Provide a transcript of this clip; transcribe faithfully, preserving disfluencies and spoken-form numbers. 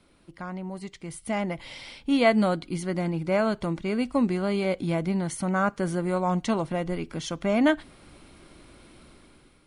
muzičke scene i jedno od izvedenih dela tom prilikom bila je jedina sonata za violončelo Frederika Chopina.